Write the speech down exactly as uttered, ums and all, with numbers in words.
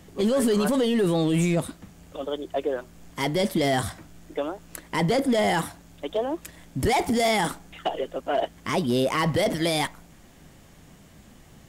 Il faut venir, il faut venir le vendredi. Vendredi, à quelle heure? À Butler. Comment? À Butler. À quelle heure? Butler. Allez, attends pas. Allez, à Butler.